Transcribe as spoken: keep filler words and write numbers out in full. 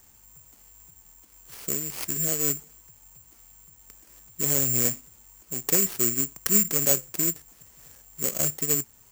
So if you have a you have it here. Okay, so you click on that kit, you activate